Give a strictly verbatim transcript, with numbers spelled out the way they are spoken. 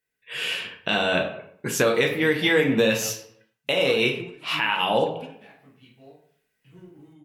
Uh, so if you're hearing this, A, how?